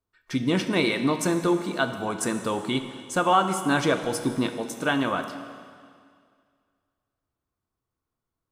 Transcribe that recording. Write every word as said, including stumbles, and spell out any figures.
Či dnešné jednocentovky a dvojcentovky sa vlády snažia postupne odstraňovať?